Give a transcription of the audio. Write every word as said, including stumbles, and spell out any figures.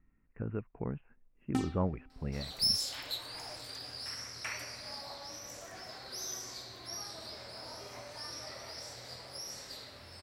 because of course she was always play acting.